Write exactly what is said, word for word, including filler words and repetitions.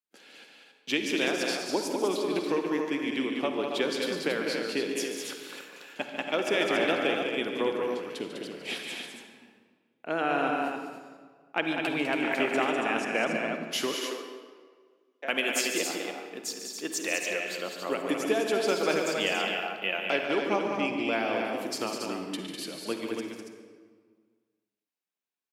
Jason asks, what's the most inappropriate thing you do in public just to embarrass your kids? I would say I do nothing inappropriate to embarrass my kids. Uh, I mean, can we have your kids on and ask them? Sure. I mean, it's yeah, it's it's, it's dad joke stuff. Probably. Right, it's dad joke stuff, and I have yeah, yeah. I have no problem being loud if it's not rude to do so. Like, like